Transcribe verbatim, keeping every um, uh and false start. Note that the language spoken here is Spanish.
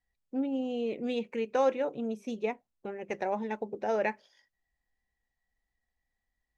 mi, mi escritorio y mi silla con el que trabajo en la computadora